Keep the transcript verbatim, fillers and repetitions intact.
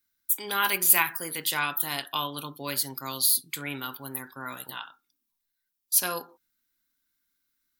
not exactly the job that all little boys and girls dream of when they're growing up. So